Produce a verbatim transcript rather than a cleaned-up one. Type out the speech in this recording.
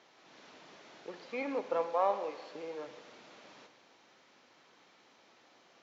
мультфильмы про маму и сына